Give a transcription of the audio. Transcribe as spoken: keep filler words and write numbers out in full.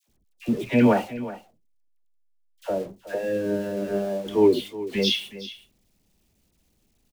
اتنين واحد. طيب آه... دوري ماشي ماشي